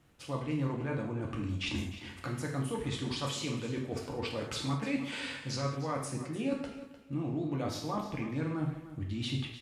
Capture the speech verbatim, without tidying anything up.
Ослабление рубля довольно приличное. В конце концов, если уж совсем далеко в прошлое посмотреть, за двадцать лет ну, рубль ослаб примерно в десять